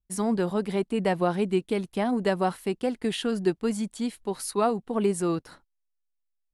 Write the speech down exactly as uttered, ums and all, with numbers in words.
raison de regretter d'avoir aidé quelqu'un ou d'avoir fait quelque chose de positif pour soi ou pour les autres.